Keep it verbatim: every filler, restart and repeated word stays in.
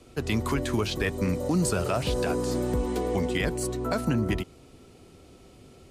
den Kulturstätten unserer Stadt. Und jetzt öffnen wir die